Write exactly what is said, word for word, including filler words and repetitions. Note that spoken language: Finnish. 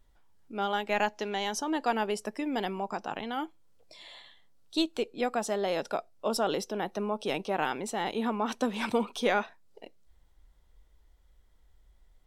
Me ollaan kerätty meidän somekanavista kymmenen mokatarinaa. Kiitti jokaiselle, jotka osallistuivat näiden mokien keräämiseen. Ihan mahtavia mokia.